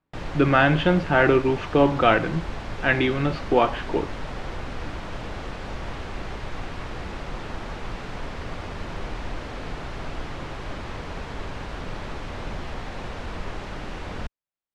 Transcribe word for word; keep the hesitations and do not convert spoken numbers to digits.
The mansions had a rooftop garden and even a squash court.